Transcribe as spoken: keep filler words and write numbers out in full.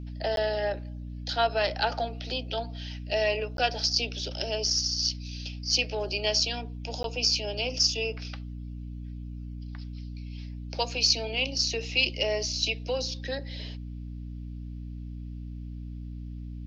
euh, travail accompli dans euh, le cadre sub euh, subordination professionnelle se professionnelle se fait, euh, suppose que